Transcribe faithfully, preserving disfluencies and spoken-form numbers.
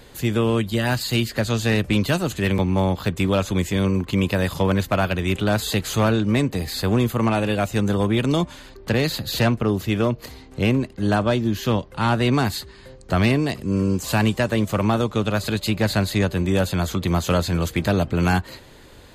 sido ya seis casos de pinchazos que tienen como objetivo la sumisión química de jóvenes para agredirlas sexualmente. Según informa la delegación del Gobierno, tres se han producido en la Vall d'Uixó. Además, también Sanitat ha informado que otras tres chicas han sido atendidas en las últimas horas en el Hospital La Plana